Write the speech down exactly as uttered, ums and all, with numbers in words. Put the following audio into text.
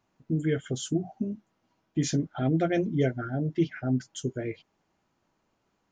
Und wir versuchen, diesem anderen Iran die Hand zu reichen.